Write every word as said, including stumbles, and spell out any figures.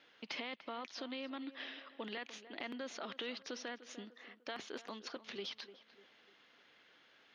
wahrzunehmen und letzten Endes auch durchzusetzen. Das ist unsere Pflicht.